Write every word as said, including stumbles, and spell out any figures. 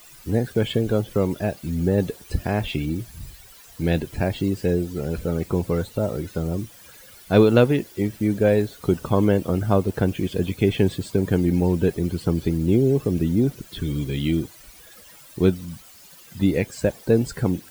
Next question comes from at Medtashi. Medtashi says, Assalamualaikum for a start. Waalaikumsalam. I would love it if you guys could comment on how the country's education system can be molded into something new from the youth to the youth. With the acceptance com